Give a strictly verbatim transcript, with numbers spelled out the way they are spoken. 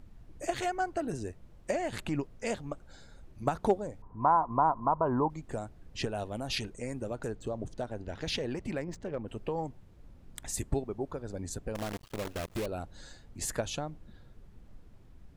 איך האמנת לזה? איך? כאילו, איך? מה, מה קורה? מה, מה, מה בלוגיקה של ההבנה של אין דבר כזה צורה מובטחת? ואחרי שהעליתי לאינסטגרם את אותו סיפור בבוקרשט, ואני אספר מה אני חושב על דעתי על העסקה שם,